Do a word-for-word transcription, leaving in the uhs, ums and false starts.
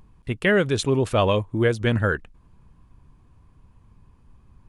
Take care of this little fellow who has been hurt.